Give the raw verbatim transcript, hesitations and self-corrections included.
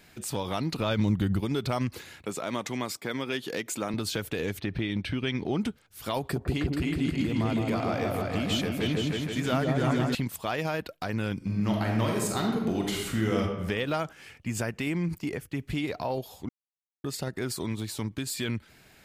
jetzt vorantreiben und gegründet haben. Das ist einmal Thomas Kemmerich, Ex-Landeschef der F D P in Thüringen, und Frauke Petri, die ehemalige AfD-Chefin. Sie sagen, wir haben mit Team Freiheit eine, ein neues Angebot für Wähler, die seitdem die F D P auch im Bundestag ist und sich so ein bisschen